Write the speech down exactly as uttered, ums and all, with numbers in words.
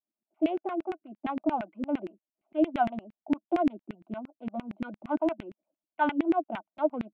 ସେ ତାଙ୍କ ପିତାଙ୍କ ଅଧୀନରେ ସେ ଜଣେ କୂଟନୀତିଜ୍ଞ ଏବଂ ଯୋଦ୍ଧା ଭାବେ ତାଲିମ ପ୍ରାପ୍ତ ହୋଇଥିଲେ।